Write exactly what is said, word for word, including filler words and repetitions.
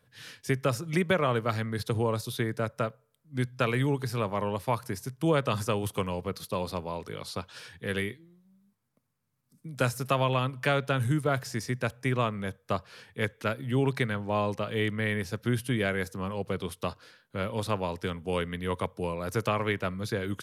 Sitten taas liberaalivähemmistö huolestui siitä, että nyt tällä julkisella varoilla faktisesti tuetaan sitä uskonnonopetusta osavaltiossa. Eli tästä tavallaan käytetään hyväksi sitä tilannetta, että julkinen valta ei meinissä pysty järjestämään opetusta osavaltion voimin joka puolella. Että se tarvitsee tämmöisiä